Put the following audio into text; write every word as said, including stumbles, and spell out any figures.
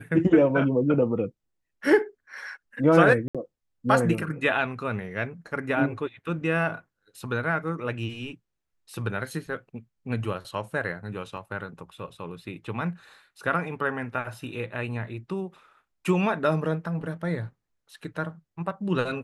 Iya, pagi-pagi udah berat. Gimana Soalnya nih? pas Gimana, di gimana? kerjaanku nih kan, Hmm, kerjaanku itu dia sebenarnya aku lagi sebenarnya sih se- ngejual software ya, ngejual software untuk so- solusi. Cuman sekarang implementasi A I-nya itu cuma dalam rentang berapa ya? Sekitar empat bulan